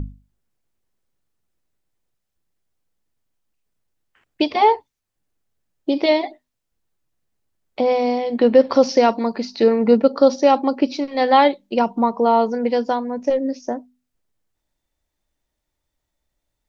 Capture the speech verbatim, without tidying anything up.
Bir de bir de eee, göbek kası yapmak istiyorum. Göbek kası yapmak için neler yapmak lazım? Biraz anlatır mısın?